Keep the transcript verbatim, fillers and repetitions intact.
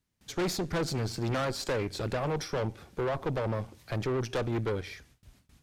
Recent presidents of the United States are Donald Trump, Barack Obama, and George W. Bush.